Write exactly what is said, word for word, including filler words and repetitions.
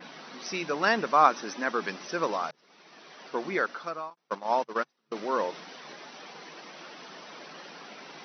You see, the land of Oz has never been civilized, for we are cut off from all the rest of the world.